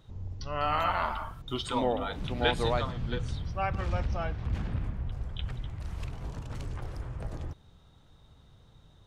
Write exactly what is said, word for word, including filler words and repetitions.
Ah, Too strong, more, right? Two more on the right. Blitz. Sniper left side.